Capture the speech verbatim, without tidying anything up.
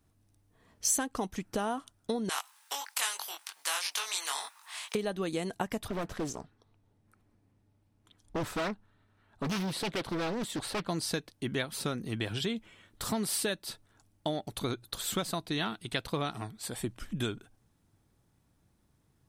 Cinq ans plus tard, on n'a aucun groupe d'âge dominant et la doyenne a quatre-vingt-treize ans. Enfin, en dix-huit cent quatre-vingt-onze, sur cinquante-sept personnes hébergées, trente-sept ont entre soixante et un et quatre-vingt-un. Ça fait plus de